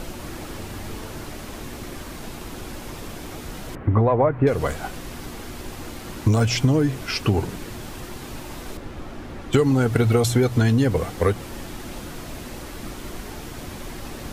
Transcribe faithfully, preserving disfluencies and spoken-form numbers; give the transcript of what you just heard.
Глава первая. Ночной штурм. Темное предрассветное небо.